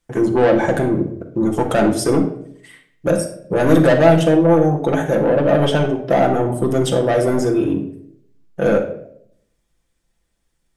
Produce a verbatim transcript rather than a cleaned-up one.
أسبوع ولا حاجة، نفك عن نفسنا بس. وهنرجع بقى إن شاء الله، يعني كل واحد هيبقى وراه بقى مشاغله بتاع. أنا المفروض إن شاء الله عايز أنزل. آه،